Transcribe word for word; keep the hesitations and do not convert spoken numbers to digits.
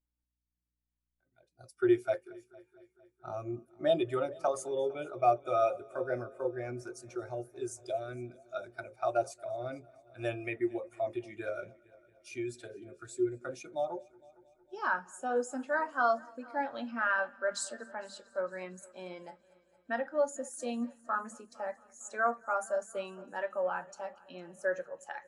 That's pretty effective. Um, Amanda, do you want to tell us a little bit about the, the program or programs that Centura Health is done, uh, kind of how that's gone, and then maybe what prompted you to choose to you know, pursue an apprenticeship model? Yeah, so Centura Health, we currently have registered apprenticeship programs in medical assisting, pharmacy tech, sterile processing, medical lab tech, and surgical tech.